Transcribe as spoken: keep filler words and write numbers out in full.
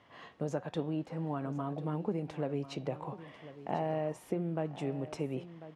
noza katubuyitemu wano mangu mangu then tulabe ekiddako uh, Simba Jwe Mutebi